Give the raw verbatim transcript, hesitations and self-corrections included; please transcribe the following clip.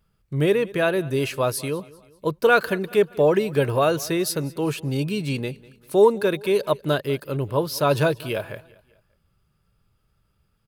मेरे प्यारे देशवासियों, उत्तराखंड के पौड़ी गढ़वाल से संतोष नेगी जी ने फ़ोन करके अपना एक अनुभव साझा किया है।